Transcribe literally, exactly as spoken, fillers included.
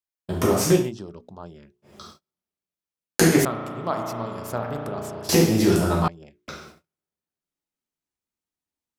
プラスでにじゅうろくまんえん。計算機にはいちまんえんさらにプラスをしてにじゅうななまんえん。